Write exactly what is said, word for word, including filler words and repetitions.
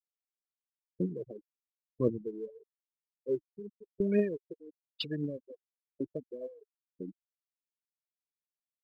Olabilir yani. Eski filmi iki binlerde. Çok daha